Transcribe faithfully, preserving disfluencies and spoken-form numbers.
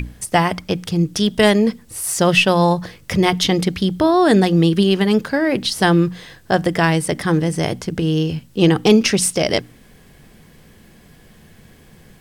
so that it can deepen social connection to people and like maybe even encourage some of the guys that come visit to be, you know, interested.